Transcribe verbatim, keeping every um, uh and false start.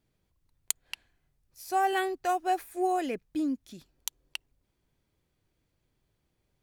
Sɔ la ŋutɔ ƒe fuwo le pinki.